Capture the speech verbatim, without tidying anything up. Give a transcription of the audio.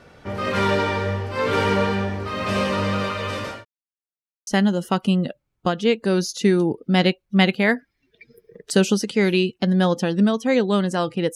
percent of the fucking budget goes to Medi- Medicare, Social Security, and the military. The military alone is allocated